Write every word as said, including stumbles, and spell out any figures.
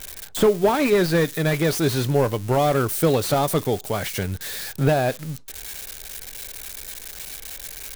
So why is it, and I guess this is more of a broader philosophical question, that